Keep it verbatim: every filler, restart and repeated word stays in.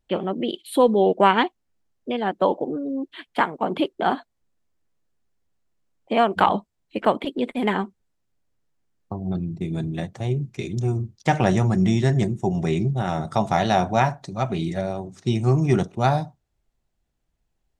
kiểu nó bị xô bồ quá ấy. Nên là tớ cũng chẳng còn thích nữa. Thế còn cậu thì cậu thích như thế nào? Còn mình thì mình lại thấy kiểu như chắc là do mình đi đến những vùng biển mà không phải là quá quá bị ờ, thiên hướng du lịch quá,